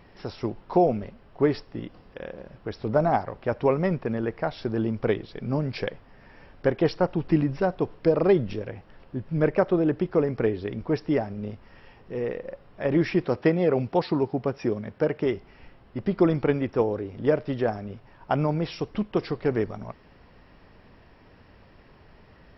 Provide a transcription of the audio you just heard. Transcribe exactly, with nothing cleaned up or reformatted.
su come questi, eh, questo denaro, che attualmente nelle casse delle imprese non c'è, perché è stato utilizzato per reggere il mercato delle piccole imprese in questi anni, eh, è riuscito a tenere un po' sull'occupazione, perché i piccoli imprenditori, gli artigiani, hanno messo tutto ciò che avevano.